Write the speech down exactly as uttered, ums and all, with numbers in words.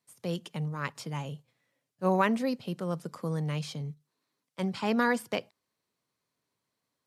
speak and write today, the Wurundjeri people of the Kulin Nation, and pay my respect